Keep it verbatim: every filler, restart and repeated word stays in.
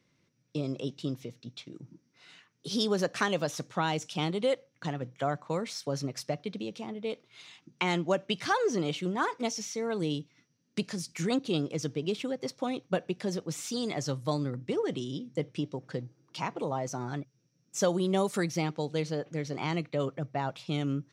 in eighteen fifty-two. He was a kind of a surprise candidate, kind of a dark horse, wasn't expected to be a candidate. And what becomes an issue, not necessarily because drinking is a big issue at this point, but because it was seen as a vulnerability that people could capitalize on. So we know, for example, there's a there's an anecdote about him